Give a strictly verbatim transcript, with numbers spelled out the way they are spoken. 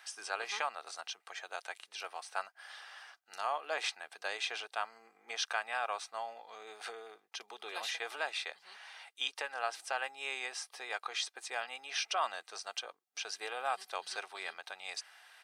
jest zalesione, to znaczy posiada taki drzewostan no leśny. Wydaje się, że tam mieszkania rosną w, czy budują się w lesie. Mhm. I ten las wcale nie jest jakoś specjalnie niszczony, to znaczy przez wiele lat to obserwujemy, to nie jest